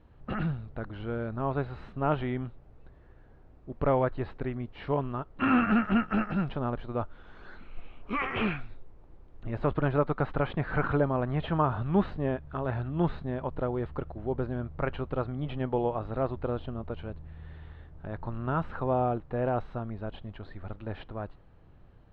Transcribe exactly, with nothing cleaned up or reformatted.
Takže naozaj sa snažím upravovať tie streamy čo na čo najlepšie to dá. Ja sa ospravedlňujem, že táto strašne chrchlem, ale niečo ma hnusne, ale hnusne otravuje v krku. Vôbec neviem prečo, teraz mi nič nebolo a zrazu teraz začnem natáčať. A ako naschváľ, teraz sa mi začne čosi v hrdle štvať.